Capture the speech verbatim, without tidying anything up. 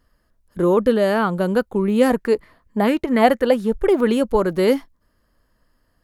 ரோட்டுல அங்கங்க குழியா இருக்கு, நைட் நேரத்துல எப்படி வெளிய போறது?